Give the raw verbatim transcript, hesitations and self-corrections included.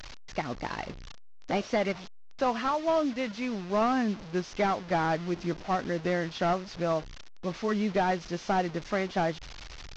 Scout Guide. They said if... So how long did you run the Scout Guide with your partner there in Charlottesville before you guys decided to franchise?